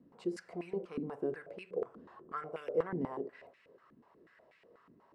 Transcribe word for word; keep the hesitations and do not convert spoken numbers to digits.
just communicating with other people on the internet.